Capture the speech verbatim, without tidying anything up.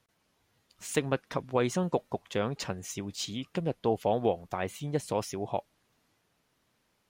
食物及衛生局局長陳肇始今日到訪黃大仙一所小學